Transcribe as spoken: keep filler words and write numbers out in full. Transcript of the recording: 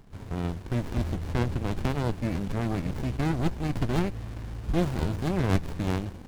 Uh, please be subscribed to my channel if you enjoy what you see here. With me today is Xerox here.